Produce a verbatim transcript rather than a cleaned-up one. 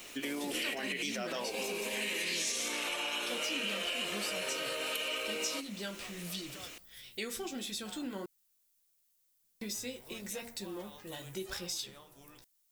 Quantity ज़्यादा हो। Qu'a-t-il bien pu ressentir? Qu'a-t-il bien pu vivre? Et au fond, je me suis surtout demandé ce que c'est exactement la dépression.